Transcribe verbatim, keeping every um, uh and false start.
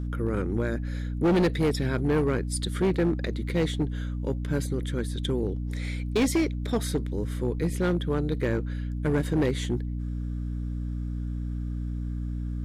Quran, where women appear to have no rights to freedom, education or personal choice at all. Is it possible for Islam to undergo a reformation